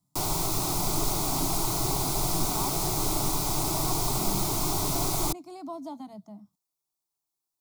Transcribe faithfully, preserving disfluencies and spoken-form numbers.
के लिए बहुत ज्यादा रहता है।